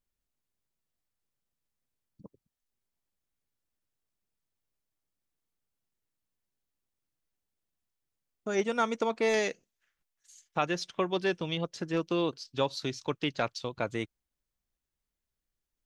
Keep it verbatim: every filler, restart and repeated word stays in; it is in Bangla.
তো এই জন্য আমি তোমাকে সাজেস্ট করবো যে তুমি হচ্ছে যেহেতু জব সুইচ করতেই চাচ্ছ, কাজে